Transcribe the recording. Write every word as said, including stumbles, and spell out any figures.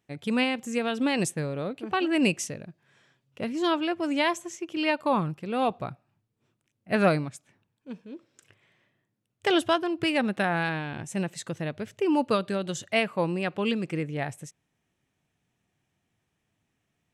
Και είμαι από τις διαβασμένες, θεωρώ, και πάλι δεν ήξερα. Και αρχίζω να βλέπω διάσταση κοιλιακών. Και λέω, όπα, εδώ είμαστε. Mm-hmm. Τέλος πάντων, πήγα μετά σε ένα φυσικοθεραπευτή. Μου είπε ότι όντως έχω μία πολύ μικρή διάσταση.